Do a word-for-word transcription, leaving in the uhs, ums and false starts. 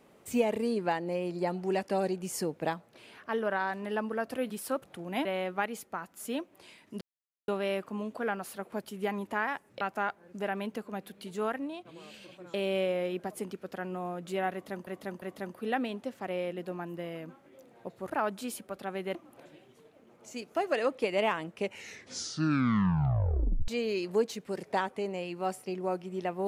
Si arriva negli ambulatori di Sopra? Allora, nell'ambulatorio di Soptune, vari spazi dove comunque la nostra quotidianità è stata veramente come tutti i giorni e i pazienti potranno girare tranqu- tranqu- tranquillamente e fare le domande opportune. Oggi si potrà vedere. Sì, poi volevo chiedere anche, sì. Oggi voi ci portate nei vostri luoghi di lavoro